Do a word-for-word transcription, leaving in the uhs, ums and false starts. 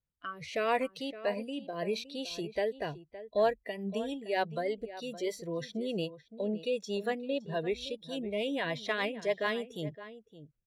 आषाढ़ की पहली बारिश की शीतलता और कंदील या बल्ब की जिस रोशनी ने उनके जीवन में भविष्य की नई आशाएं जगाई थीं।